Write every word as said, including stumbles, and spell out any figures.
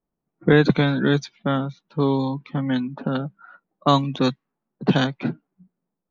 Friedkin refused to comment on the attack.